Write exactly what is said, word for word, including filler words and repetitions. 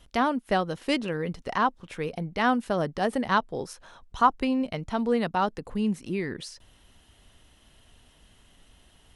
Down fell the fiddler into the apple tree, and down fell a dozen apples, popping and tumbling about the queen's ears.